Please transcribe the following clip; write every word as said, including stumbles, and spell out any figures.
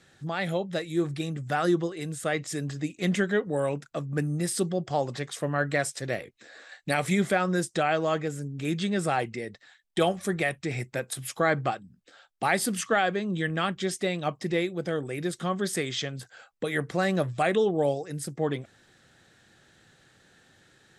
My hope that you have gained valuable insights into the intricate world of municipal politics from our guest today. Now, if you found this dialogue as engaging as I did, don't forget to hit that subscribe button. By subscribing, you're not just staying up to date with our latest conversations, but you're playing a vital role in supporting